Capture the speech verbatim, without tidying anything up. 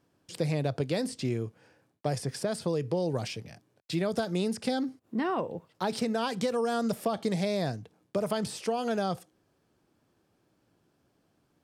the hand up against you by successfully bull rushing it. Do you know what that means, Kim? No. I cannot get around the fucking hand, but if I'm strong enough,